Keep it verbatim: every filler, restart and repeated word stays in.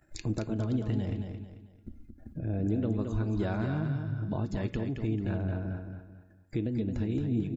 Ông ta có nói như thế này: à, những động vật hoang dã bỏ chạy trốn khi là khi nó nhìn thấy những